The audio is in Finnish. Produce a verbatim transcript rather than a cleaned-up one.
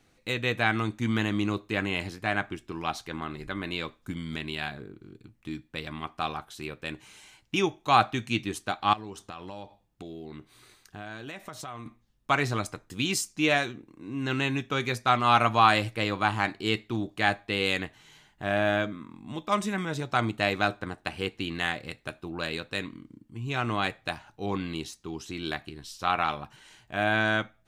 edetään noin kymmenen minuuttia, niin eihän sitä enää pysty laskemaan. Niitä meni jo kymmeniä tyyppejä matalaksi, joten tiukkaa tykitystä alusta loppuun. Leffassa on pari sellaista twistiä, no ne nyt oikeastaan arvaa ehkä jo vähän etukäteen, öö, mutta on siinä myös jotain, mitä ei välttämättä heti näe, että tulee, joten hienoa, että onnistuu silläkin saralla. Öö,